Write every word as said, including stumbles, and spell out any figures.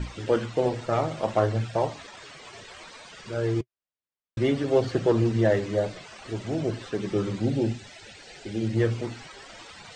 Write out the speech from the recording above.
Você pode colocar a página tal. Daí, em vez de você quando enviar enviar para o Google, para o servidor do Google, ele envia